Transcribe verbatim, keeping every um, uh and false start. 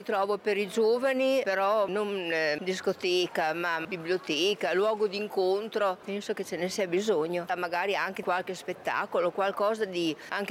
Trovo per i giovani, però non eh, discoteca, ma biblioteca, luogo di incontro, penso che ce ne sia bisogno. Magari anche qualche spettacolo, qualcosa di anche